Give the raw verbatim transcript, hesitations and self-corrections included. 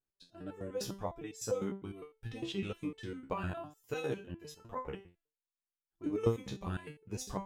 another investment property. So we were potentially looking to buy our third investment property. We were looking to buy this property